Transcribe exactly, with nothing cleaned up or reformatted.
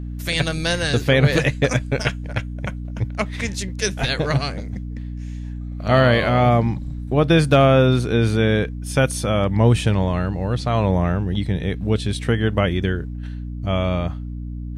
Phantom Menace. The Phantom. How could you get that wrong? All right. Um, what this does is it sets a motion alarm or a sound alarm. You can, it, which is triggered by either uh,